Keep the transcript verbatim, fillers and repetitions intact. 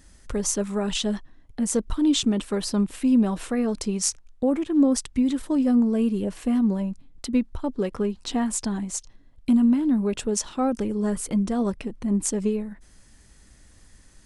Empress of Russia, as a punishment for some female frailties, ordered a most beautiful young lady of family to be publicly chastised, in a manner which was hardly less indelicate than severe.